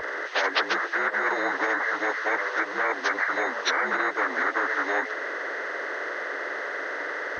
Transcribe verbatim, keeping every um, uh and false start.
And when you steered your old girl, she was first kidnapped, then she was gang raped, and later she was...